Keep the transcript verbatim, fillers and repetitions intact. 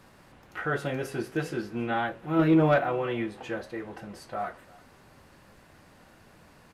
personally, this is this is not. Well, you know what? I want to use just Ableton stock.